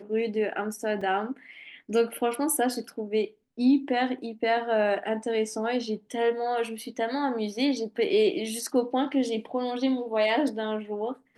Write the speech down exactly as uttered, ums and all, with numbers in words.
rue de Amsterdam. Donc franchement, ça, j'ai trouvé hyper, hyper euh, intéressant et j'ai tellement, je me suis tellement amusée j'ai, et jusqu'au point que j'ai prolongé mon voyage d'un jour.